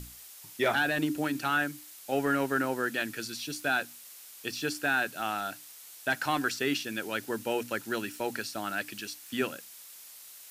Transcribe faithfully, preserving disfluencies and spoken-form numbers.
yeah. at any point in time over and over and over again. Cause it's just that, it's just that, uh, that conversation that like we're both like really focused on. I could just feel it.